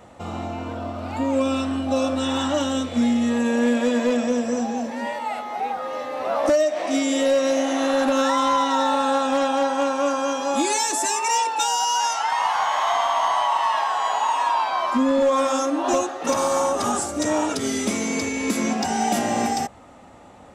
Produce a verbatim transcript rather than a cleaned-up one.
Cuando nadie te quiera. Y ese grito. Cuando todos te olviden.